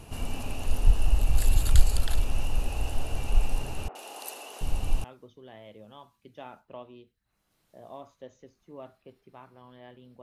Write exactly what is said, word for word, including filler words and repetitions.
Salgo sull'aereo, no? Che già trovi eh, hostess e steward che ti parlano nella lingua